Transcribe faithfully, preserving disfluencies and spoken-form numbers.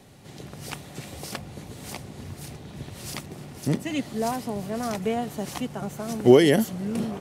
Tu sais, les couleurs sont vraiment belles, ça fit ensemble. Oui, hein?